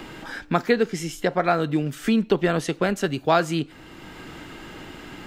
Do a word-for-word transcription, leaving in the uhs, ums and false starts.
ma credo che si stia parlando di un finto piano sequenza di quasi